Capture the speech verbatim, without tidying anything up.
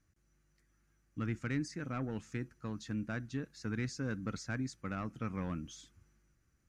La diferència rau al fet que el xantatge s'adreça a adversaris per a altres raons.